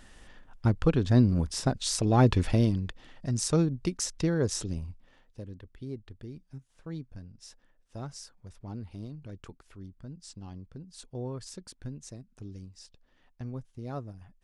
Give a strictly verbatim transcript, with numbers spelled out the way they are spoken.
I put it in with such sleight of hand, and so dexterously, that it appeared to be a threepence. Thus, with one hand I took threepence, ninepence, or sixpence at the least, and with the other